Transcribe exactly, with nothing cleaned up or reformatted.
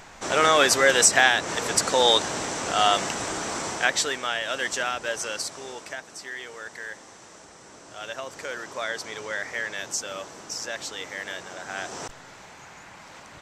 I don't always wear this hat if it's cold. Um, actually, my other job as a school cafeteria worker, uh, the health code requires me to wear a hairnet, so this is actually a hairnet, not a hat.